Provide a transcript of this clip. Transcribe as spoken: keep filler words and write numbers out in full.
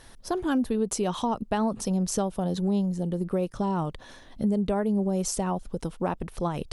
Sometimes we would see a hawk balancing himself on his wings under the gray cloud, and then darting away south with a rapid flight.